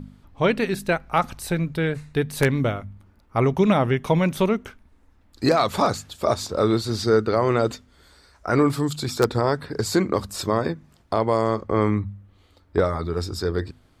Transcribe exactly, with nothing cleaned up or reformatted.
Heute ist der achtzehnte Dezember. Hallo Gunnar, willkommen zurück. Ja, fast, fast. Also es ist äh, dreihunderteinundfünfzigster Tag. Es sind noch zwei, aber ähm, ja, also das ist ja wirklich